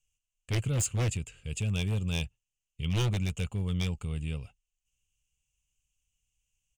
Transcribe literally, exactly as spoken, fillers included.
Как раз хватит, хотя, наверное, и много для такого мелкого дела.